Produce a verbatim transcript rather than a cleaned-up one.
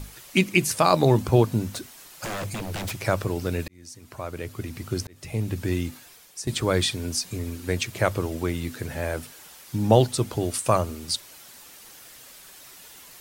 It, it's far more important uh, in venture capital than it is in private equity, because there tend to be situations in venture capital where you can have multiple funds